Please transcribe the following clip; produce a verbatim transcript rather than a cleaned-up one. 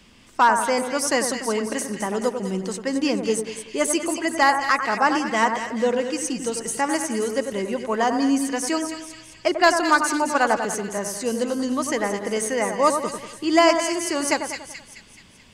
fase del proceso pueden presentar los documentos pendientes y así completar a cabalidad los requisitos establecidos de previo por la Administración. El plazo máximo para la presentación de los mismos será el trece de agosto y la exención se